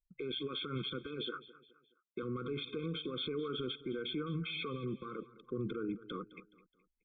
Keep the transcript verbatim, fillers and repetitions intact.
és la sensatesa, i al mateix temps les seues aspiracions són en part contradictòries.